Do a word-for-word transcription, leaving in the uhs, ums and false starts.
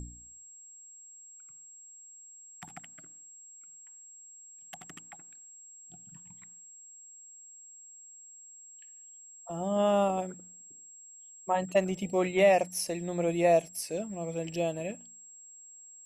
Ah, ma intendi tipo gli hertz, il numero di hertz? Una cosa del genere?